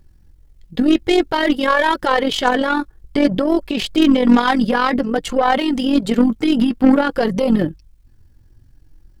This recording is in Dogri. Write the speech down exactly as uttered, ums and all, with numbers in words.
द्वीपें पर ञारां कार्यशालां ते दो किश्ती निर्माण यार्ड मछुआरें दियें जरूरतें गी पूरा करदे न।